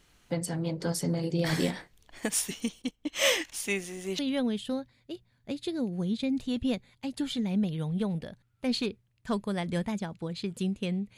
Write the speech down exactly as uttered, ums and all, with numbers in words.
pensamientos en el día a día. Sí, sí, sí, sí。所以认为说，哎哎，这个微针贴片，哎，就是来美容用的。但是透过了刘大脚博士今天